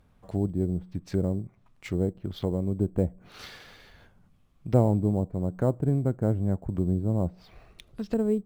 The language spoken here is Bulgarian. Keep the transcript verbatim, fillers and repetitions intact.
ако диагностициран човек и особено дете. Давам думата на Катрин да каже няколко думи за нас. Здравейте!